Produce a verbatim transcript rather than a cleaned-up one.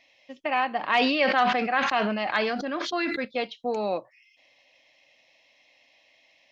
desesperada. Aí eu tava, foi engraçado, né? Aí ontem eu não fui, porque, tipo,